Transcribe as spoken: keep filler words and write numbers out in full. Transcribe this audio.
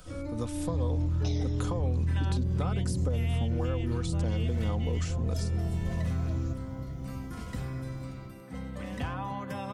the funnel, the cone did not expand from where we were standing now motionless.